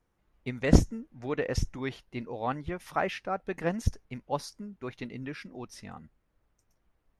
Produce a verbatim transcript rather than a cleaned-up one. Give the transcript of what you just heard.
Im Westen wurde es durch den Oranje-Freistaat begrenzt, im Osten durch den Indischen Ozean.